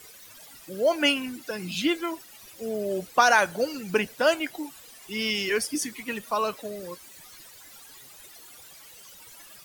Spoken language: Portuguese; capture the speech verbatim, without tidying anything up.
o Homem Intangível, o Paragon britânico, e eu esqueci o que, que ele fala com...